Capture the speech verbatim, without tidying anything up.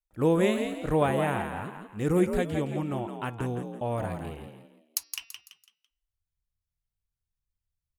Rũĩ rwa Yala nĩ rũikagio mũno andũ orage.